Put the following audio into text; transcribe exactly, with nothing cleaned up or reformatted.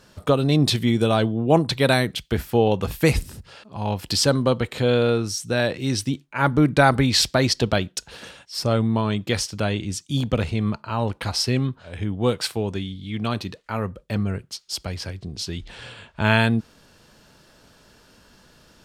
I've got an interview that I want to get out before the fifth of December because there is the Abu Dhabi space debate. So my guest today is Ibrahim Al-Qasim, who works for the United Arab Emirates Space Agency. And